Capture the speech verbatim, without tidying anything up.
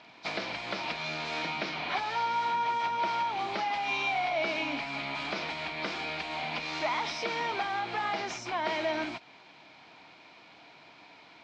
Flash you my brightest smiling.